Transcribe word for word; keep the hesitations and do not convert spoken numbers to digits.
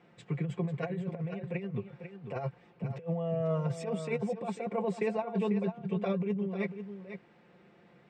porque nos comentários eu também aprendo, tá? Então, uh, se eu sei, eu vou passar para vocês. Ah, eu estava abrindo um leque.